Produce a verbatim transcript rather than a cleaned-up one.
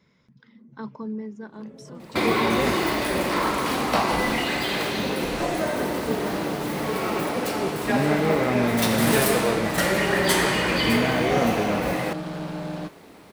Akomeza ansaba